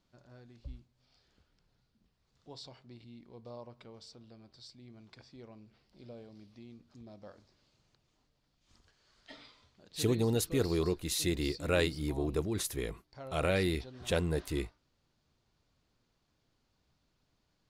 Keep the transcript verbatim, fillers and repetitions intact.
آله وصحبه وبارك وسلم تسليما كثيرا إلى يوم الدين أما بعد. Сегодня у нас первый урок из серии «Рай и его удовольствие», о рае, джаннате.